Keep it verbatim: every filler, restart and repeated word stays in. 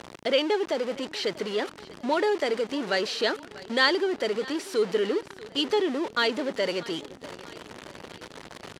రెండవ తరగతి క్షత్రియ, మూడవ తరగతి వైశ్య, నాలుగవ తరగతి శూద్రులు, ఇతరులు ఐదవ తరగతి.